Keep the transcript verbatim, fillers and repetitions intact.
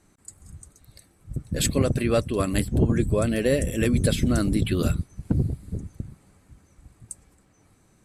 Eskola pribatuan nahiz publikoan ere elebitasuna handitu da.